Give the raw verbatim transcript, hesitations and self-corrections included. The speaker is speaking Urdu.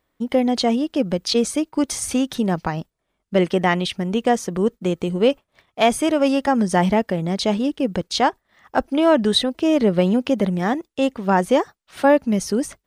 نہیں کرنا چاہیے کہ بچے سے کچھ سیکھ ہی نہ پائیں، بلکہ دانش مندی کا ثبوت دیتے ہوئے ایسے رویے کا مظاہرہ کرنا چاہیے کہ بچہ اپنے اور دوسروں کے رویوں کے درمیان ایک واضح فرق محسوس